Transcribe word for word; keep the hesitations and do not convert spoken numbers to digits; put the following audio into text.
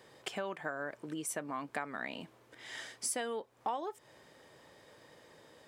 killed her, Lisa Montgomery. So all of